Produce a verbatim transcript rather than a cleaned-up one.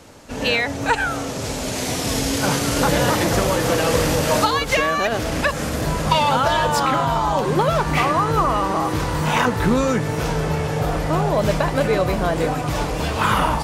Here. It's always an hour. Bye, Dad! Oh, that's cool! Look! Oh! How good! Oh, and the Batmobile behind him. Wow.